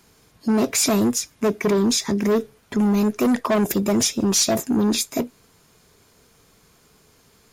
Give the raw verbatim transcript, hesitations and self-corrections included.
In exchange, the Greens agreed to maintain confidence in Chef Minister